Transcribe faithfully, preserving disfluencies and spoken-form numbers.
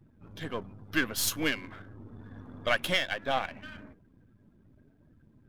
take a bit of a swim. But I can't, I die.